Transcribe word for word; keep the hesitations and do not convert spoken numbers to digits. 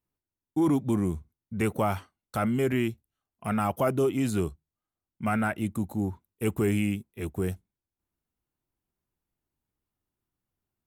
Urukpuru dịkwa ka mmiri ọ na-akwado izo mana ikuku ekweghị ekwe.